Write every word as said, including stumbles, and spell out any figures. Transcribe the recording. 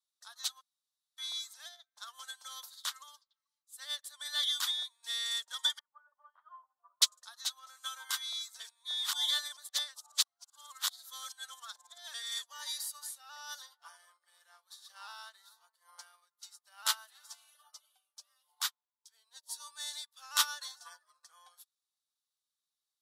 I just want reason. I wanna know if it's true. Say it to me like you mean it. Don't make me pull up on you. I just wanna know the reason. You ain't got any mistakes. Just falling into my head. Why you so silent? I admit I was childish, fucking around with these thotties. Been to too many parties. Let me know if